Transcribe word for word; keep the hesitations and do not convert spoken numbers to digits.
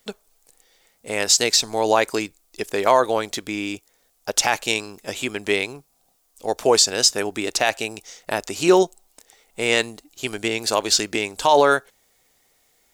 And snakes are more likely, if they are going to be attacking a human being or poisonous, they will be attacking at the heel. And human beings obviously being taller